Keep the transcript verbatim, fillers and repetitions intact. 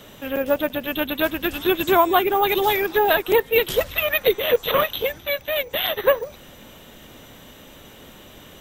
I'm like, I don't like it, I don't like it, I can't see, I can't see anything, I can't see a thing.